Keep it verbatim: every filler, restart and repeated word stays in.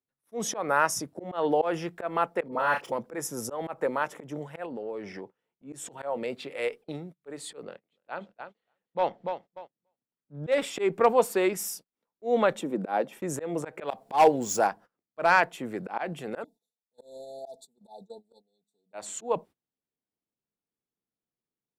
funcionasse com uma lógica matemática, uma precisão matemática de um relógio. Isso realmente é impressionante, tá? Tá? Bom, bom, bom. Deixei para vocês uma atividade, fizemos aquela pausa para a atividade, né? É a atividade, obviamente, da sua